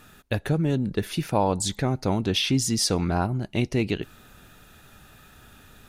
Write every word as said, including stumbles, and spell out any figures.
La commune de Pfifford du canton de Chézy-sur-Marne intégrée.